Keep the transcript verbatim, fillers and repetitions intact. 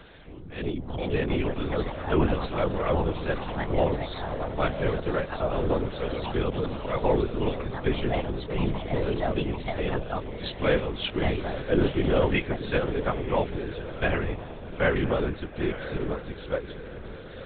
and he called in, he opened the illness where I would have said three balls. My favorite director, Steven Spielberg. I've always loved his vision and his being displayed on screen. And as we know, he considered the Gandolfini is very, very well into big cinematic spectrum.